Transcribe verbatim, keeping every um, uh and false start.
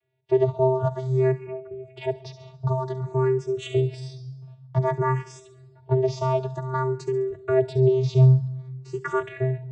For the whole of a year we've kept golden horns in chase, and at last, on the side of the mountain Artemisian, he caught her.